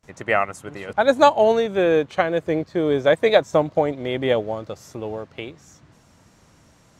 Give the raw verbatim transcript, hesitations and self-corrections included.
to be honest with you. And it's not only the China thing too, is I think at some point maybe I want a slower pace.